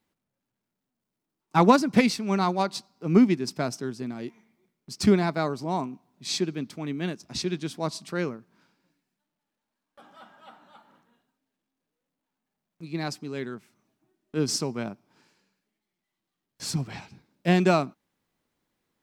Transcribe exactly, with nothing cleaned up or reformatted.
I wasn't patient when I watched a movie this past Thursday night. It was two and a half hours long. It should have been twenty minutes. I should have just watched the trailer. You can ask me later if it was so bad. So bad. And uh,